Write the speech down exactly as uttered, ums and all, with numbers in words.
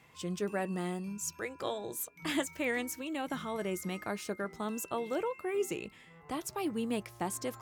Gingerbread men, sprinkles. As parents, we know the holidays make our sugar plums a little crazy. That's why we make festive